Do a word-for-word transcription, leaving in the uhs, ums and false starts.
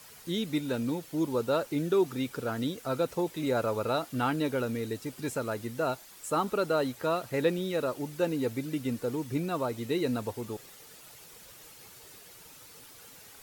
ಈ ಬಿಲ್ಲನ್ನು ಪೂರ್ವದ ಇಂಡೋ-ಗ್ರೀಕ್ ರಾಣಿ ಅಗಥೋಕ್ಲಿಯಾರವರ ನಾಣ್ಯಗಳ ಮೇಲೆ ಚಿತ್ರಿಸಲಾಗಿದ್ದ ಸಾಂಪ್ರದಾಯಿಕ ಹೆಲೆನೀಯರ ಉದ್ದನೆಯ ಬಿಲ್ಲಿಗಿಂತಲೂ ಭಿನ್ನವಾಗಿದೆ ಎನ್ನಬಹುದು.